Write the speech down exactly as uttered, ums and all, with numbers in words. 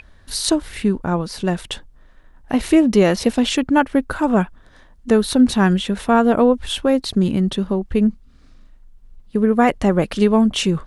So few hours left. I feel, dear, as if I should not recover, though sometimes your father overpersuades me into hoping. You will write directly, won't you?